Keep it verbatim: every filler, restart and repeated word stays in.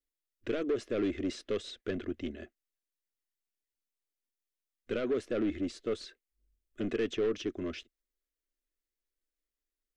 Dragostea lui Hristos pentru tine. Dragostea lui Hristos întrece orice cunoștință.